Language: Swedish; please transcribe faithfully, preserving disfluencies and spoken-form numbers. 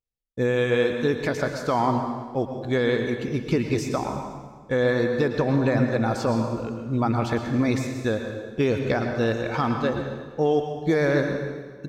eh, Kazakstan och eh, Kirgizistan. Eh, det är de länderna som man har sett mest ökad handel. Och eh,